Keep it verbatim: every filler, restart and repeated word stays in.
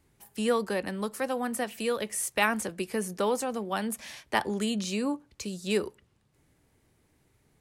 feel good and look for the ones that feel expansive, because those are the ones that lead you to you.